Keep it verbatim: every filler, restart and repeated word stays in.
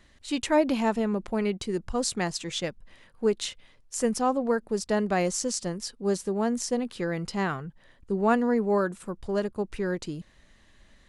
She tried to have him appointed to the postmastership, which, since all the work was done by assistants, was the one sinecure in town, the one reward for political purity.